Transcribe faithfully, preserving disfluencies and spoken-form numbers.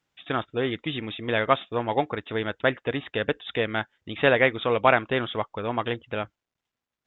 siis sõnastada õigeid küsimusi, millega kasvatada oma konkurentsivõimet, vältida riske ja pettuskeeme ning selle käigus olla parem teenusepakkuja oma klientidele.